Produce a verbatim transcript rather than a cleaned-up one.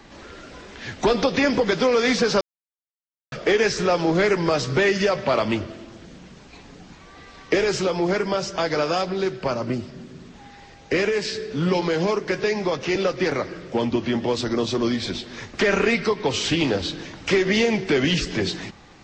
¿Cuánto tiempo que tú le dices a eres la mujer más bella para mí? Eres la mujer más agradable para mí. Eres lo mejor que tengo aquí en la tierra. ¿Cuánto tiempo hace que no se lo dices? Qué rico cocinas, qué bien te vistes.